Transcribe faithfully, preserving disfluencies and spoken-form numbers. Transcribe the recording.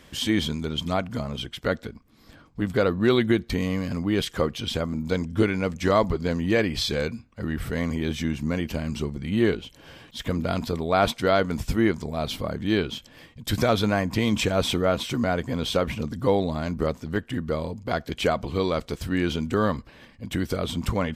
season that has not gone as expected. We've got a really good team, and we as coaches haven't done a good enough job with them yet, he said, a refrain he has used many times over the years. It's come down to the last drive in three of the last five years. In two thousand nineteen, Chaz Surratt's dramatic interception at the goal line brought the victory bell back to Chapel Hill after three years in Durham. In two thousand twenty,